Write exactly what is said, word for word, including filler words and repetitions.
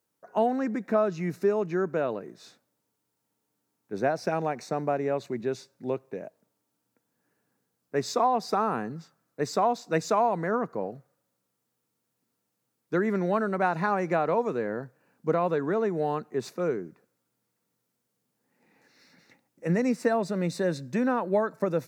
only because you filled your bellies. Does that sound like somebody else we just looked at? They saw signs. They saw, they saw a miracle. They're even wondering about how he got over there, but all they really want is food. And then he tells them, he says, do not work for the